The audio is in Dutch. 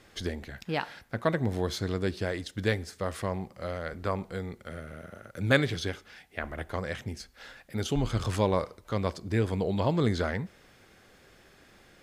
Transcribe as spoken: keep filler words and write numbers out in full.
denken. Ja. Dan kan ik me voorstellen dat jij iets bedenkt waarvan uh, dan een, uh, een manager zegt, ja, maar dat kan echt niet. En in sommige gevallen kan dat deel van de onderhandeling zijn.